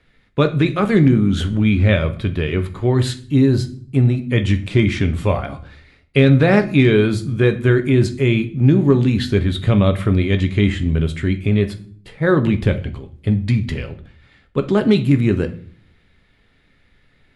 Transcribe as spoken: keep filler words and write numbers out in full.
But the other news we have today, of course, is in the education file. And that is that there is a new release that has come out from the Education Ministry, and it's terribly technical and detailed. But let me give you the